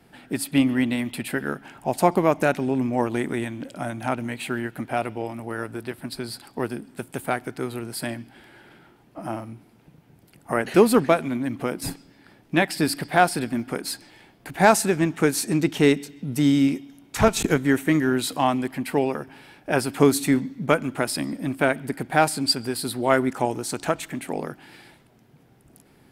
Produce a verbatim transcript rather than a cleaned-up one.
it's being renamed to Trigger. I'll talk about that a little more lately and, and how to make sure you're compatible and aware of the differences or the, the, the fact that those are the same. Um, all right, those are button inputs. Next is capacitive inputs. Capacitive inputs indicate the touch of your fingers on the controller as opposed to button pressing. In fact, the capacitance of this is why we call this a touch controller.